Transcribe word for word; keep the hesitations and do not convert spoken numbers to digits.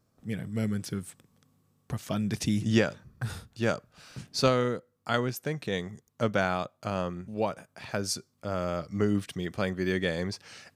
you know, moment of profundity. Yeah. Yeah. So I was thinking about um, what has uh, moved me playing video games.